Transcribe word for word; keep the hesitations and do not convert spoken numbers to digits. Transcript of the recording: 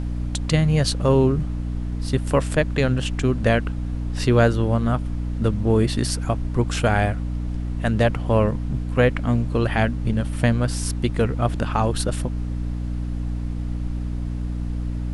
ten years old, she perfectly understood that she was one of the voices of Brookshire, and that her great-uncle had been a famous Speaker of the House of